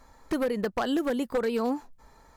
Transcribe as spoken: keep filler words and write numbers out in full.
மருத்துவர் இந்த பல்லு வலி குறையும்